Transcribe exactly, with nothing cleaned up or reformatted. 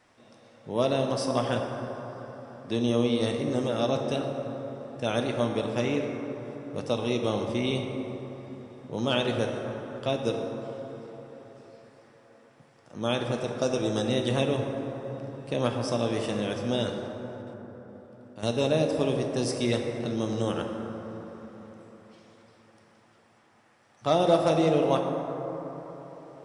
ولا مصلحة دنيوية، إنما أردت تعريفهم بالخير وترغيبهم فيه ومعرفة قدر معرفة القدر لمن يجهله كما حصل في شأن عثمان. هذا لا يدخل في التزكية الممنوعة. قال خليل الرحمن